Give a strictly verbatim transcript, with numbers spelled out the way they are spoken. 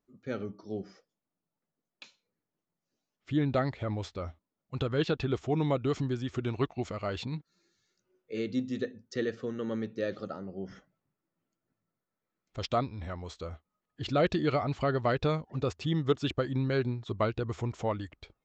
per Rückruf. Vielen Dank, Herr Muster. Unter welcher Telefonnummer dürfen wir Sie für den Rückruf erreichen? Äh, die, die Telefonnummer, mit der ich gerade anrufe. Verstanden, Herr Muster. Ich leite Ihre Anfrage weiter und das Team wird sich bei Ihnen melden, sobald der Befund vorliegt.